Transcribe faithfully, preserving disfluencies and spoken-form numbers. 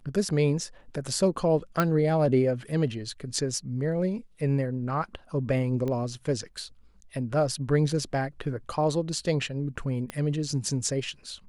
This means that the so-called unreality of images consists merely in their not obeying the laws of physics, and thus brings us back to the causal distinction between images and sensations.